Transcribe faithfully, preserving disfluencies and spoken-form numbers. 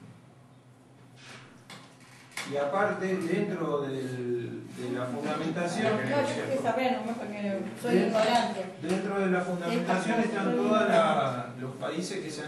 Y aparte, dentro del, de la fundamentación... No, yo que saber, no, porque soy ignorante. Dentro de la fundamentación están todos los países que se han